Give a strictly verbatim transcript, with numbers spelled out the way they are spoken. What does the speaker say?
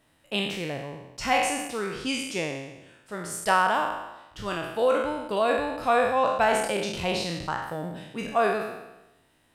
entry level, takes us through his journey from startup to an affordable global cohort-based education platform with over